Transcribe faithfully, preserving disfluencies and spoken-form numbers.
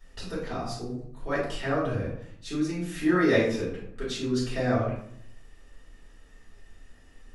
to the castle quite cowed her. She was infuriated, but she was cowed.